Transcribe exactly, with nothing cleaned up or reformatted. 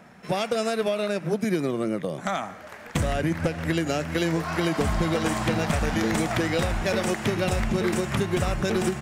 പാട്ട് നന്നായിട്ട് പാടുകയാണെങ്കിൽ പൂത്തിരുന്നു കേട്ടോ. സാരിത്തക്കിളി നാക്കിളി മുക്കിളി തൊട്ടുകളിക്കണ കടലിൽ കുട്ടികളക്കര മുത്തു കണക്കൊരു കൊച്ചു കിടാത്തരുത്